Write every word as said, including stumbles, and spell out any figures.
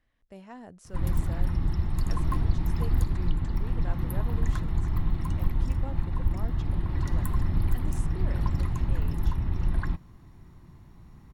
They had, so they said, as much as they could do to read about the revolutions and keep up with the march of intellect and the spirit of the age.